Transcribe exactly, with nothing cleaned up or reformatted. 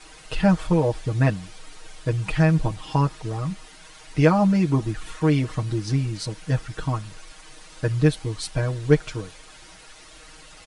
careful of your men, and camp on hard ground, the army will be free from disease of every kind, and this will spell victory.